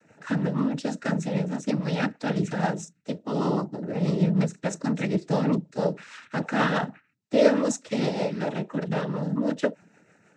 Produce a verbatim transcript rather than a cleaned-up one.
muchas canciones así muy actualizadas, tipo eh, mezclas con reggaetón. Acá digamos que lo recordamos mucho